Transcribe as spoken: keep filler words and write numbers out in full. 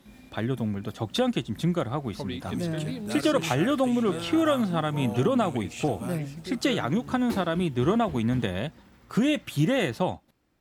반려동물도 적지 않게 지금 증가를 하고 있습니다. 네. 실제로 반려동물을 키우려는 사람이 늘어나고 있고 네. 실제 양육하는 사람이 늘어나고 있는데 그에 비례해서